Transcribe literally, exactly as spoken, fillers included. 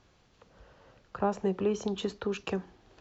красная плесень частушки